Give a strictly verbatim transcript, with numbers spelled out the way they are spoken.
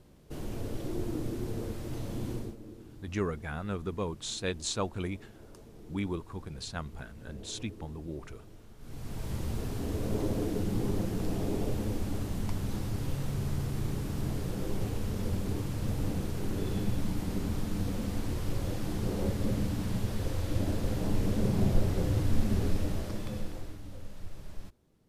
The juragan of the boat said sulkily, "We will cook in the sampan and sleep on the water."